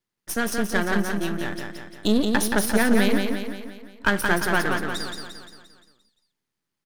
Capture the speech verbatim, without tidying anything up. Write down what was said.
els ciutadans lliures i, especialment, els dels barons.